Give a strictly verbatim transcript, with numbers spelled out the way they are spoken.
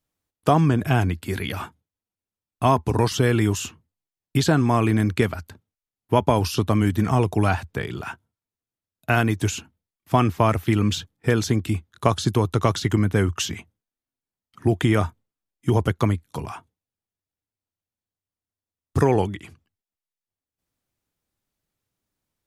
Tammen äänikirja. Aapo Roselius. Isänmaallinen kevät. Vapaussotamyytin alkulähteillä. Äänitys. Fanfare Films, Helsinki, kaksituhattakaksikymmentäyksi. Lukija. Juha-Pekka Mikkola. Prologi.